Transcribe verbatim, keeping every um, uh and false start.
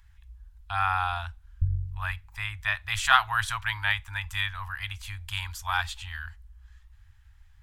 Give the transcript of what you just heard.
Uh, like they that they shot worse opening night than they did over eighty-two games last year.